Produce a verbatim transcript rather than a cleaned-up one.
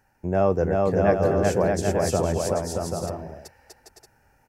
Know that are connected to